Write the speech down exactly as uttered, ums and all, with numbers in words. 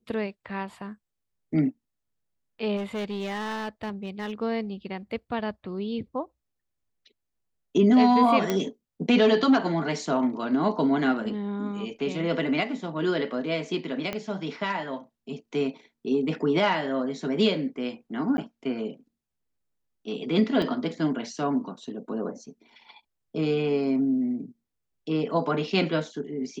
dentro de casa, Mm, eh, ¿sería también algo denigrante para tu hijo? Y Es no, decir, eh, pero lo toma como un rezongo, ¿no? Como una, ah, este, yo le ok. digo, pero mirá que sos boludo, le podría decir, pero mirá que sos dejado, este, eh, descuidado, desobediente, ¿no? Este, eh, dentro del contexto de un rezongo, se lo puedo decir. Eh, eh, o por ejemplo, su- si